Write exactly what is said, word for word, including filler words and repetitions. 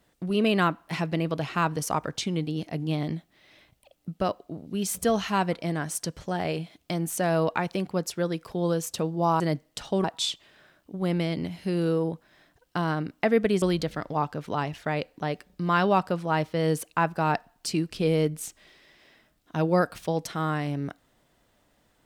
we may not have been able to have this opportunity again, but we still have it in us to play. And so I think what's really cool is to watch in a total touch women who, um, everybody's a really different walk of life, right? Like my walk of life is I've got two kids. I work full time.